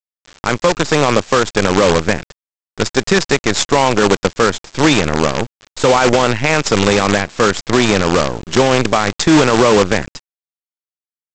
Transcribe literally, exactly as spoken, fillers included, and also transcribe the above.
I'm focusing on the first in a row event. The statistic is stronger with the first three in a row, so I won handsomely on that first three in a row, joined by two in a row event.